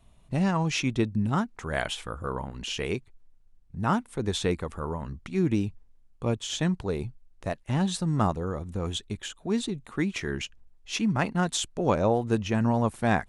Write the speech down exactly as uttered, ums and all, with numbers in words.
Now she did not dress for her own sake, not for the sake of her own beauty, but simply that as the mother of those exquisite creatures she might not spoil the general effect.